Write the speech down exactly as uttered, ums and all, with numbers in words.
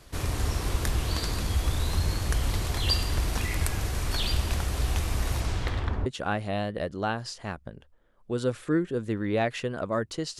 Which I had at last happened, was a fruit of the reaction of artistic